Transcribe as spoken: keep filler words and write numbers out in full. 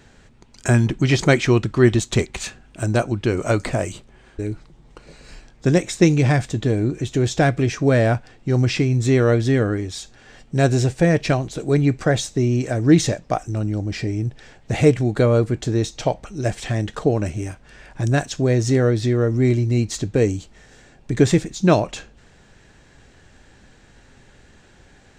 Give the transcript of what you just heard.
and we just make sure the grid is ticked, and that will do. OK. The next thing you have to do is to establish where your machine zero zero is. Now there's a fair chance that when you press the uh, reset button on your machine, the head will go over to this top left hand corner here, and that's where zero zero really needs to be, because if it's not,